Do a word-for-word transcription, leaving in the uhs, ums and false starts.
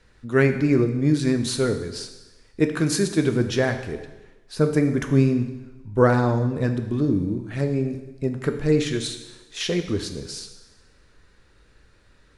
Great deal of museum service. It consisted of a jacket, something between brown and blue, hanging in capacious shapelessness.